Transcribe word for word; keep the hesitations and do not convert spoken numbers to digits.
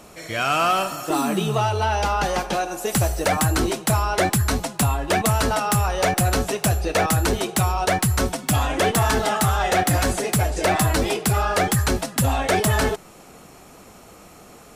क्या? गाड़ी वाला आया घर से कचरा निकाल, गाड़ी वाला आया घर से कचरा निकाल, गाड़ी वाला आया घर से कचरा निकाल, गाड़ी वाला